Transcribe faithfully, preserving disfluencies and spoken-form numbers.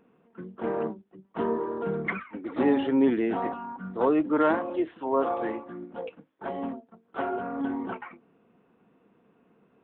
Где же, миледи, той грань кислоты?